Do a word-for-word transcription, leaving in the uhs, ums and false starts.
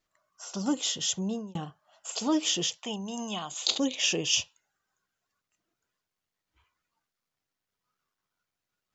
Слышишь меня? Слышишь ты меня? Слышишь?